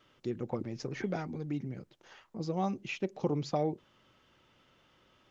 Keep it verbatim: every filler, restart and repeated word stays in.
geride koymaya çalışıyor. Ben bunu bilmiyordum. O zaman işte kurumsal